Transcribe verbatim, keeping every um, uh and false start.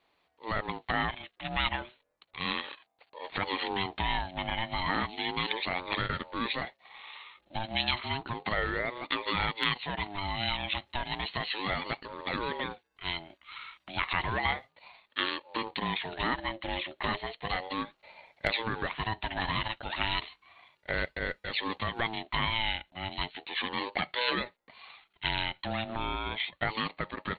lamentar primero el fallecimiento de una mamá hace varios años de Hermosa. Dos niños que se encontraban en viaje sobre un sector de nuestra ciudad, la Comuna uno, en Villa Carola, eh, dentro de su hogar, dentro de su casa, esperando a su bebé para terminar de recoger eh, eh, a su otra hermanita de la institución educativa. Eh, tuvimos alerta por parte